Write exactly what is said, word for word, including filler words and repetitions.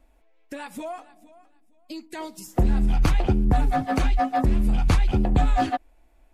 Travou? Então destrava. Vai, vai, vai, vai, vai.